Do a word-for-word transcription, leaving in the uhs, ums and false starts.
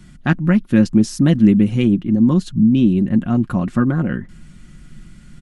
At breakfast, Miss Smedley behaved in a most mean and uncalled for manner.